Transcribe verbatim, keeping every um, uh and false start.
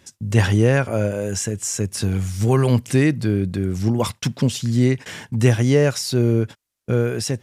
derrière euh, cette, cette volonté de, de vouloir tout concilier, derrière ce, euh, cette